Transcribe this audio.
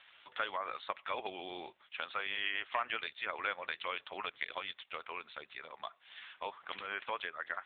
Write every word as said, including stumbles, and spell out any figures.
計劃十九號詳細翻咗嚟之後呢，我哋再討論，其實可以再討論細節啦，好嘛？好，咁多謝大家。